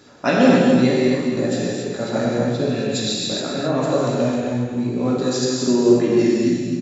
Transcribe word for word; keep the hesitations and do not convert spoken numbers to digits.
I know, yeah, yeah, that's it. Because I have also noticed that. I don't know, after that, we all just throw away the